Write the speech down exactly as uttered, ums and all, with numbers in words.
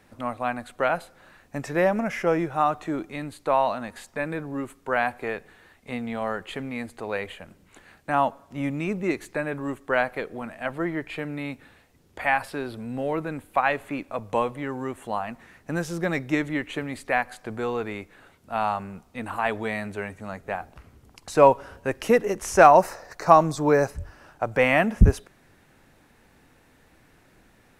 Northline Express, and today I'm going to show you how to install an extended roof bracket in your chimney installation. Now, you need the extended roof bracket whenever your chimney passes more than five feet above your roof line, and this is going to give your chimney stack stability um, in high winds or anything like that. So the kit itself comes with a band. This